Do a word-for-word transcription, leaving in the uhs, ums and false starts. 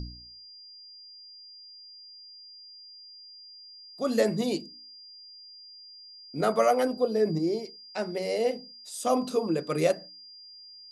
Kulen hi nabarangan kulen hi ame som thum le pariat